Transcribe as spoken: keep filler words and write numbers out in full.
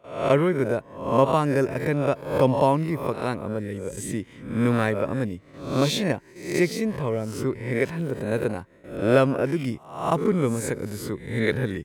ꯑꯔꯣꯏꯕꯗ, ꯃꯄꯥꯡꯒꯜ ꯑꯀꯟꯕ ꯀꯝꯄꯥꯎꯟꯒꯤ ꯐꯛꯂꯥꯡ ꯑꯃ ꯂꯩꯕ ꯑꯁꯤ ꯅꯨꯡꯉꯥꯏꯕ ꯑꯃꯅꯤ, ꯃꯁꯤꯅ ꯆꯦꯛꯁꯤꯟ-ꯊꯧꯔꯥꯡꯁꯨ ꯍꯦꯟꯒꯠꯍꯟꯕꯇ ꯅꯠꯇꯅ ꯂꯝ ꯑꯗꯨꯒꯤ ꯑꯄꯨꯟꯕ ꯃꯁꯛ ꯑꯗꯨꯁꯨ ꯍꯦꯟꯒꯠꯍꯜꯂꯤ꯫